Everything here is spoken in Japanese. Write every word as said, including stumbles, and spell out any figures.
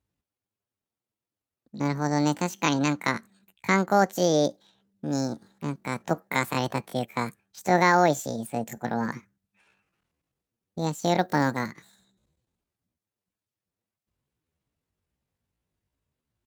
なるほどね、確かになんか、観光地になんか特化されたっていうか、人が多いし、そういうところは。東ヨーロッパの方が